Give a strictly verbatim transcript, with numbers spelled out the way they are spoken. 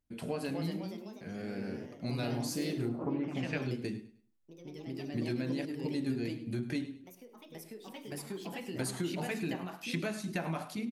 Trois amis, euh, on a lancé le premier concert de paix, mais de manière premier degré, de paix. Parce que, en fait, parce que, en fait, je sais pas si tu as remarqué,